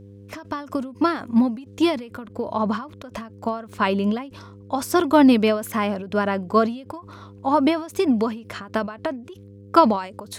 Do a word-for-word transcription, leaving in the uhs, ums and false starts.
लेखापालको रूपमा म वित्तीय रेकर्डको अभाव तथा कर फाइलिङलाई असर गर्ने व्यवसायहरूद्वारा गरिएको अव्यवस्थित बही खाताबाट दिक्क भएको छु।